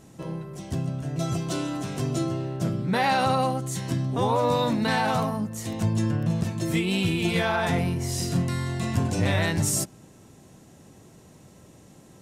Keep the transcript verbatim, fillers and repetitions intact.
Melt, oh melt the ice and